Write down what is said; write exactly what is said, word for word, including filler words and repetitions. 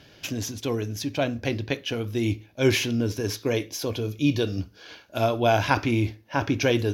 innocent stories who try and paint a picture of the ocean as this great sort of Eden, uh, where happy happy traders